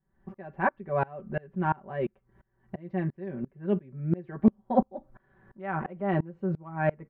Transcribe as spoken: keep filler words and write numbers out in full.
Scouts have to go out, that it's not like anytime soon, because it'll be miserable. Yeah, again, this is why the